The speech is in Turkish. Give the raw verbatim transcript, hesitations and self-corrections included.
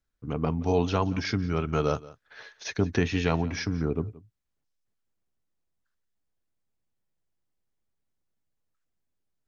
Ya ben bu olacağımı düşünmüyorum ya da sıkıntı yaşayacağımı düşünmüyorum.